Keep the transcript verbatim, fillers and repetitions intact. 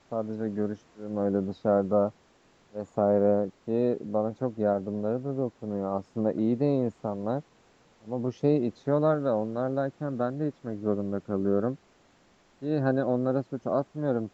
Sadece görüştüğüm öyle dışarıda vesaire ki bana çok yardımları da dokunuyor. Aslında iyi de insanlar ama bu şeyi içiyorlar ve onlarlayken ben de içmek zorunda kalıyorum. Ki hani onlara suç atmıyorum